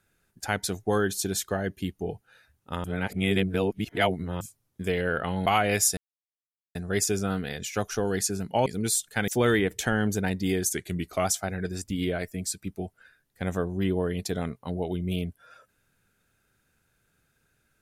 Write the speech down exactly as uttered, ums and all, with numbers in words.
types of words to describe people. Um, and I can get in out their own bias and, and racism and structural racism. All these, I'm just kind of flurry of terms and ideas that can be classified under this D E I thing, so people kind of are reoriented on, on what we mean.